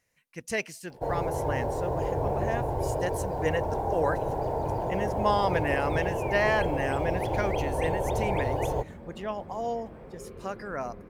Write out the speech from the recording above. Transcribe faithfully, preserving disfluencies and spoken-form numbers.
could take us to the promised land. So on behalf of Stetson Bennett the fourth, and his mom and them, and his dad and them, and his coaches, and his teammates, would y'all all just pucker up